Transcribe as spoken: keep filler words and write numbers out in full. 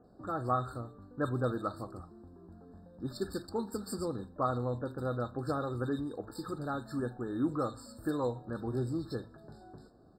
Lukáš Vácha nebude vidle chlapa. Ještě před koncem sezóny plánoval Petr Rada požádat vedení o příchod hráčů jako je Jugas, Filo nebo Řezníček.